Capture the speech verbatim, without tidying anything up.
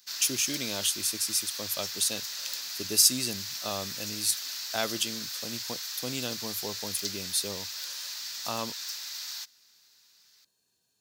true shooting, actually, sixty-six point five percent for this season. Um, and he's averaging twenty-nine point four points per game. So um,